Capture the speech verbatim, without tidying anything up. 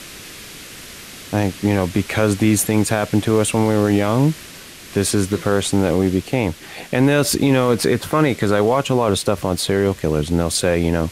Like, you know, because these things happened to us when we were young, this is the person that we became. And that's, you know, it's it's funny because I watch a lot of stuff on serial killers, and they'll say, you know,